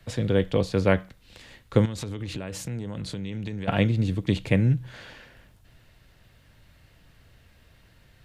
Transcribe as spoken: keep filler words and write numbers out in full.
Direktors, der sagt, können wir uns das wirklich leisten, jemanden zu nehmen, den wir eigentlich nicht wirklich kennen?